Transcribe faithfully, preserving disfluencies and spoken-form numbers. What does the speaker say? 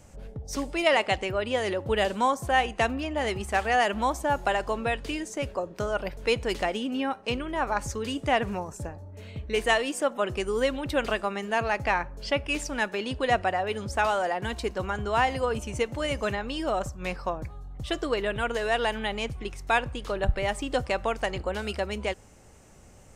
Supera la categoría de locura hermosa y también la de bizarreada hermosa para convertirse, con todo respeto y cariño, en una basurita hermosa. Les aviso porque dudé mucho en recomendarla acá, ya que es una película para ver un sábado a la noche tomando algo y si se puede con amigos, mejor. Yo tuve el honor de verla en una Netflix Party con los pedacitos que aportan económicamente al...